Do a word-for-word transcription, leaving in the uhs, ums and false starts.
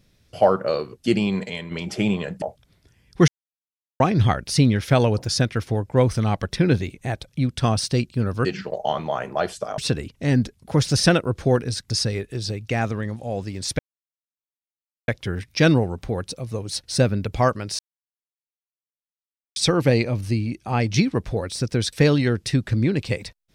part of getting and maintaining a deal. We're Reinhardt, Senior Fellow at the Center for Growth and Opportunity at Utah State University. Digital online lifestyle. And, of course, the Senate report is to say it is a gathering of all the inspector general reports of those seven departments. Survey of the I G reports that there's failure to communicate